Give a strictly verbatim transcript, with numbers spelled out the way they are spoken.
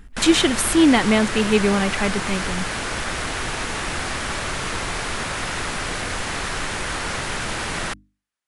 But you should have seen that man's behavior when I tried to thank him.